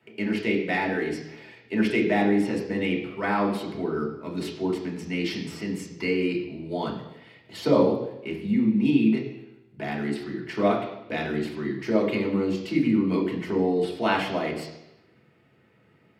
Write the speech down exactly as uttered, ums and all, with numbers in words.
Interstate Batteries. Interstate Batteries has been a proud supporter of the Sportsman's Nation since day one. So if you need batteries for your truck, batteries for your trail cameras, T V remote controls, flashlights,